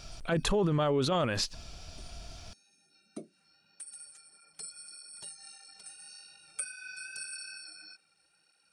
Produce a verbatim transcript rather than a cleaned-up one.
I told him I was honest.